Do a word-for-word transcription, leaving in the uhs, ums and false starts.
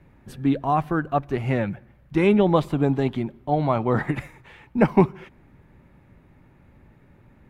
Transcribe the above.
to be offered up to him. Daniel must have been thinking, oh my word, no.